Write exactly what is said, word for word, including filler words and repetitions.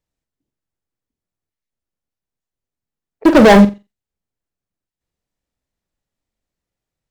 Che cos'è?